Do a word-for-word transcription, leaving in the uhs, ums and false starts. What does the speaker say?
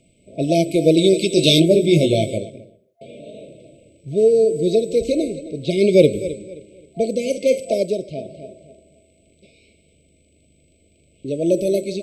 अल्लाह के वलियों की तो जानवर भी हया करते, वो गुजरते थे ना तो जानवर भी। बगदाद का एक ताजर था, जब अल्लाह ताला किसी